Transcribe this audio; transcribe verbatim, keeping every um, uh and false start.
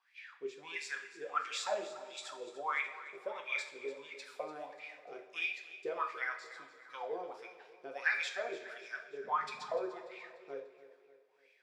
which means that under Senate rules, to avoid the filibuster, they need to find uh, eight Democrats to go along with it. Now, they have a strategy for that. They're going to target uh,